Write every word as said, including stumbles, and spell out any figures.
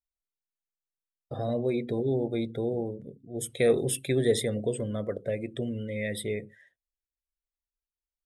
हाँ वही तो, वही तो, उसके उसकी वजह से हमको सुनना पड़ता है कि तुमने ऐसे।